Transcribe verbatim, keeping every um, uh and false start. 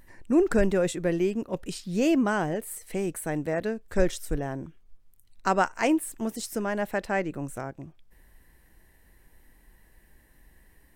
Nun könnt ihr euch überlegen, ob ich jemals fähig sein werde, Kölsch zu lernen. Aber eins muss ich zu meiner Verteidigung sagen.